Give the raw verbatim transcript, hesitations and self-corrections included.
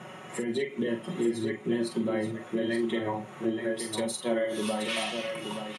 Tragic death is witnessed by Valentino, who has just arrived by car.